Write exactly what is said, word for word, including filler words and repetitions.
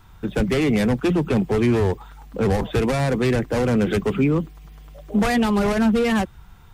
santiagueña, ¿no? ¿Qué es lo que han podido observar, ver hasta ahora en el recorrido? Bueno, muy buenos días a